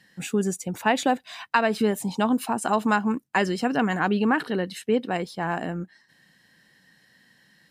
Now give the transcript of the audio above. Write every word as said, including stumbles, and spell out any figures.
im Schulsystem falsch läuft. Aber ich will jetzt nicht noch ein Fass aufmachen. Also ich habe dann mein Abi gemacht, relativ spät, weil ich ja ähm,